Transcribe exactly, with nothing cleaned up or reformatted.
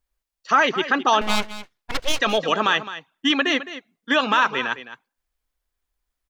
ใช่ผิดขั้นตอนพี่จะโมโหทำไมพี่ไม่ได้เรื่องมากเลยนะ